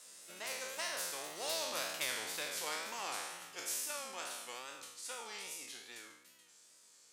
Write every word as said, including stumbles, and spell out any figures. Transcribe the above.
Make a pedestal warmer. Candle sets like mine. It's so much fun, so easy to do.